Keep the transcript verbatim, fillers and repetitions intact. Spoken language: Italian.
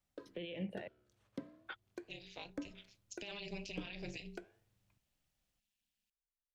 esperienza. Infatti, speriamo di continuare così.